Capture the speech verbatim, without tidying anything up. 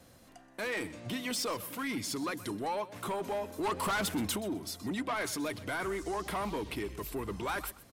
Hey, get yourself free Select DeWalt, Cobalt, or Craftsman tools when you buy a Select battery or combo kit before the Black